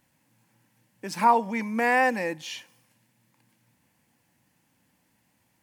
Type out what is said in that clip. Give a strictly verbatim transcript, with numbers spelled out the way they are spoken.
is how we manage